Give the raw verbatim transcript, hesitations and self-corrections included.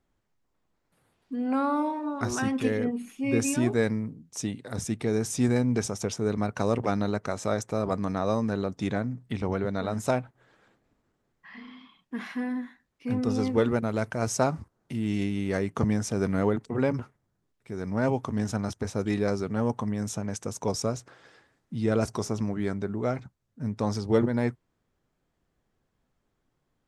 No Así manches, que ¿en serio? deciden, sí, así que deciden deshacerse del marcador, van a la casa esta abandonada donde lo tiran y lo vuelven a Ah, lanzar. ajá, qué Entonces miedo. vuelven a la casa y ahí comienza de nuevo el problema, que de nuevo comienzan las pesadillas, de nuevo comienzan estas cosas y ya las cosas movían de lugar. Entonces vuelven a ir